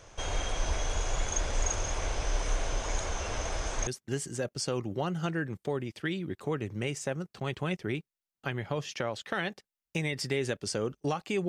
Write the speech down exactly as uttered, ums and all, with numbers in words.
This is episode one hundred forty-three, recorded May seventh, twenty twenty-three. I'm your host, Charles Current, and in today's episode, Lockheed